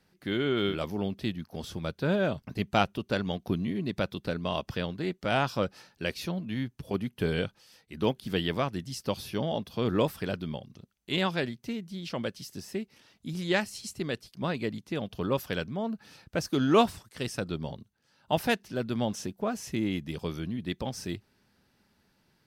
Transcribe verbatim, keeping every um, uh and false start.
que la volonté du consommateur n'est pas totalement connue, n'est pas totalement appréhendée par l'action du producteur. Et donc, il va y avoir des distorsions entre l'offre et la demande. Et en réalité, dit Jean-Baptiste C., il y a systématiquement égalité entre l'offre et la demande parce que l'offre crée sa demande. En fait, la demande, c'est quoi ? C'est des revenus dépensés.